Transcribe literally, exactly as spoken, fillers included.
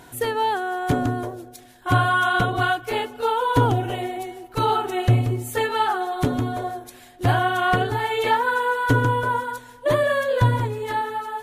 se va. Agua que corre, corre y se va. La, la, ya, la, la, la, ya.